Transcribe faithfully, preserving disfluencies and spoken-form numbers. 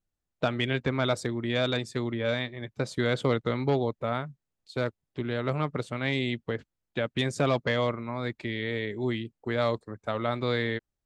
También el tema de la seguridad, la inseguridad en, en estas ciudades, sobre todo en Bogotá. O sea, tú le hablas a una persona y pues ya piensa lo peor, ¿no? De que, uy, cuidado, que me está hablando de